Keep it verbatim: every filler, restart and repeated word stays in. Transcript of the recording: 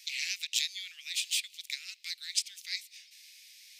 Do you have a genuine relationship with God by grace through faith?